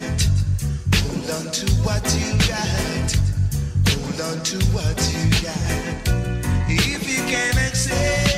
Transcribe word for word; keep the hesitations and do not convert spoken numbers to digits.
Hold on to what you got. Hold on to what you got. If you can accept